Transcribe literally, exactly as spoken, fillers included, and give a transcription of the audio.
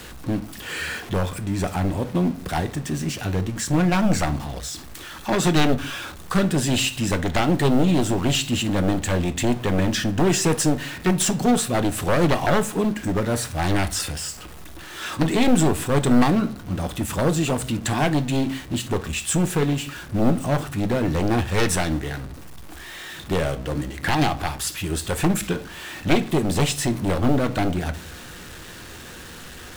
Doch diese Anordnung breitete sich allerdings nur langsam aus. Außerdem konnte sich dieser Gedanke nie so richtig in der Mentalität der Menschen durchsetzen, denn zu groß war die Freude auf und über das Weihnachtsfest. Und ebenso freute Mann und auch die Frau sich auf die Tage, die nicht wirklich zufällig nun auch wieder länger hell sein werden. Der Dominikanerpapst Pius der Fünfte legte im sechzehnten Jahrhundert dann die